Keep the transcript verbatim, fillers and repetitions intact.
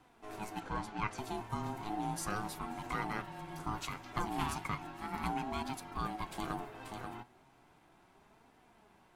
It's because we are taking all the new sounds from the Ghana culture and music and we manage on the kilo, kilo.